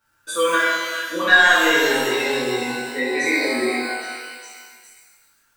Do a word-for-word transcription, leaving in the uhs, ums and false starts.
Una, una de, de, de, de, de, de